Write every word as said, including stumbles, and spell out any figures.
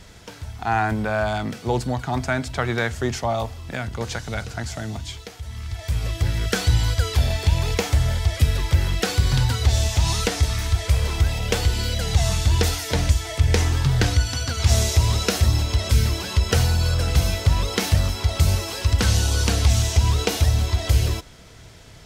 and um, loads more content, thirty day free trial. Yeah, go check it out. Thanks very much.